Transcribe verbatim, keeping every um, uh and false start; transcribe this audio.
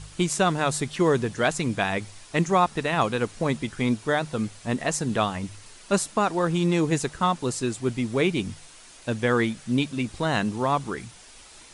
He somehow secured the dressing bag and dropped it out at a point between Grantham and Essendine, a spot where he knew his accomplices would be waiting. A very neatly planned robbery.